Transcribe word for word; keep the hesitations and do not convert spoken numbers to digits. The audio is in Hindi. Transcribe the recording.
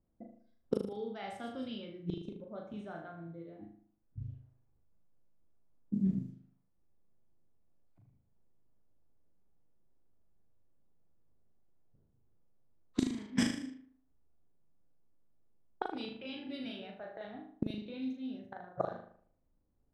तो वो वैसा तो नहीं है दीदी कि बहुत ही ज्यादा मंदिर है। हम्म। मेंटेन भी नहीं है, पता है, मेंटेन नहीं है सारा घर।